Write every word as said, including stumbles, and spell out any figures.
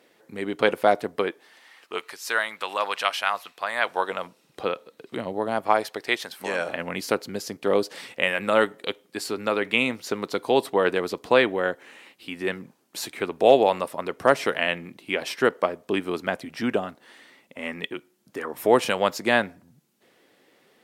maybe played a factor. But look, considering the level Josh Allen's been playing at, we're gonna put you know we're gonna have high expectations for yeah. him. And when he starts missing throws, and another uh, this is another game similar to Colts where there was a play where he didn't secure the ball well enough under pressure, and he got stripped by I believe it was Matthew Judon, and it, they were fortunate once again.